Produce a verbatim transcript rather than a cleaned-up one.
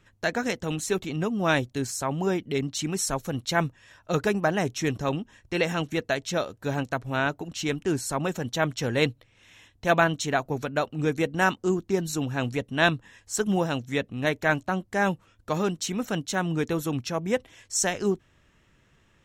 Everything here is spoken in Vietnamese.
Tại các hệ thống siêu thị nước ngoài từ sáu mươi đến chín mươi sáu phần trăm. Ở kênh bán lẻ truyền thống, tỷ lệ hàng Việt tại chợ, cửa hàng tạp hóa cũng chiếm từ sáu mươi phần trăm trở lên. Theo Ban chỉ đạo cuộc vận động người Việt Nam ưu tiên dùng hàng Việt Nam, sức mua hàng Việt ngày càng tăng cao, có hơn chín mươi phần trăm người tiêu dùng cho biết sẽ ưu